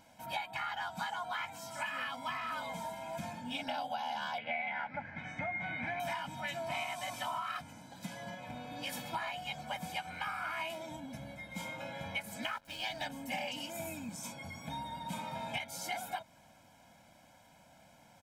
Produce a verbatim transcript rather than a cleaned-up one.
You got a little extra, well, you know where I am. Alfred the dog is playing with your mind. It's not the end of days. It's just a